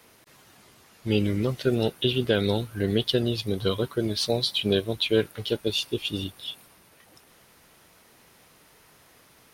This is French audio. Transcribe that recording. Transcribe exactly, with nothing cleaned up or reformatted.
Mais nous maintenons évidemment le mécanisme de reconnaissance d'une éventuelle incapacité physique.